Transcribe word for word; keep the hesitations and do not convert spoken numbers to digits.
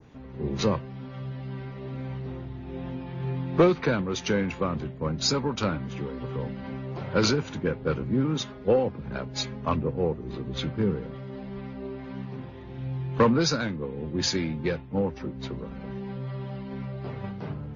pulls up. Both cameras change vantage points several times during the film, as if to get better views, or perhaps under orders of a superior. From this angle, we see yet more troops arrive.